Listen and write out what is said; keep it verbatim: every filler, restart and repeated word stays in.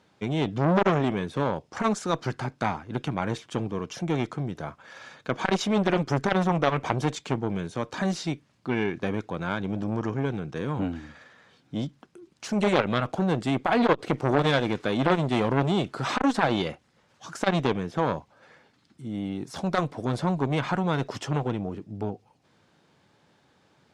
이 눈물을 흘리면서 프랑스가 불탔다 이렇게 말했을 정도로 충격이 큽니다. 그러니까 파리 시민들은 불타는 성당을 밤새 지켜보면서 탄식을 내뱉거나 아니면 눈물을 흘렸는데요. 음. 이 충격이 얼마나 컸는지 빨리 어떻게 복원해야 되겠다 이런 이제 여론이 그 하루 사이에 확산이 되면서 이 성당 복원 성금이 하루 만에 구천억 원이 모, 뭐